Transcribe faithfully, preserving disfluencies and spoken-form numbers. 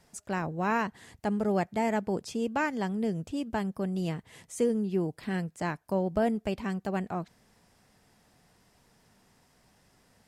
กล่าวว่าตำรวจได้ระบุชี้บ้านหลังหนึ่งที่บังโกเนียซึ่งอยู่ห่างจากโกเบิลไปทางตะวันออก